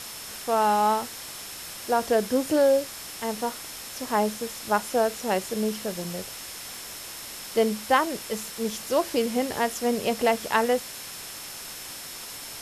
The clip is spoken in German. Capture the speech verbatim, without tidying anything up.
vor lauter Dussel einfach zu heißes Wasser, zu heiße Milch verwendet. Denn dann ist nicht so viel hin, als wenn ihr gleich alles